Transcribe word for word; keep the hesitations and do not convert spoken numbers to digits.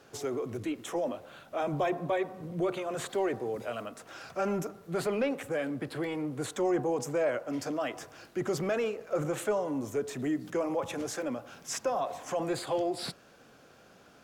So the deep trauma, um, by, by working on a storyboard element. And there's a link then between the storyboards there and tonight, because many of the films that we go and watch in the cinema start from this whole